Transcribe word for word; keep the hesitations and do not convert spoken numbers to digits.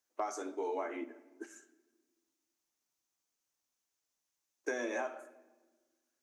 发生过外遇的。对他，